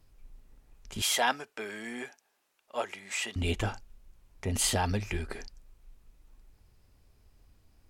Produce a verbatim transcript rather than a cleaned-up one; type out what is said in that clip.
De samme bøge og lyse nætter, den samme lykke.